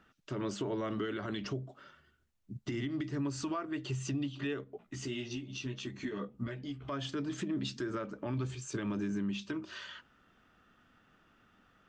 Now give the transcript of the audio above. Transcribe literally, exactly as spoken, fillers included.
teması olan böyle hani çok derin bir teması var ve kesinlikle seyirciyi içine çekiyor. Ben ilk başladığı film işte zaten onu da sinemada izlemiştim.